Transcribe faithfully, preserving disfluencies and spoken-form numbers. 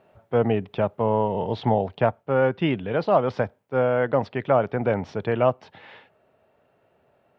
midcap och, och small cap. Tidigare så har vi sett uh, ganska klara tendenser till att